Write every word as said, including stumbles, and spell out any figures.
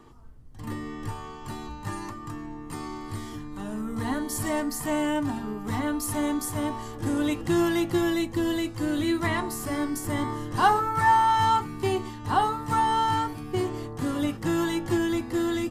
Sam, Sam, a ram, Sam, Sam, cooly, cooly, cooly, cooly, cooly, ram, Sam, Sam, a Ruffy, a Ruffy, cooly, cooly, cooly, cooly.